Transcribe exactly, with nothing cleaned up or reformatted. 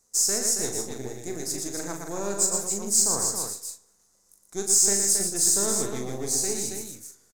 It says here what you're going to be given. It says you're going to have words of insight. Good sense and discernment you will receive.